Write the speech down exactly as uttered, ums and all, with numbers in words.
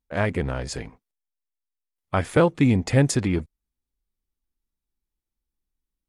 agonizing. I felt the intensity of